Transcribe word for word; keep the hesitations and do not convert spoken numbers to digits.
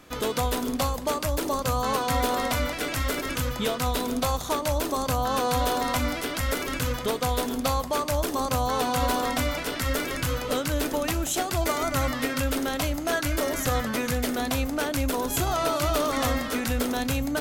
Dodağında bal olmaram, yanağında hal olmaram. Dodağında bal olmaram, ömür boyu şad olaram. Gülüm benim benim olsan, gülüm benim benim olsan, gülüm benim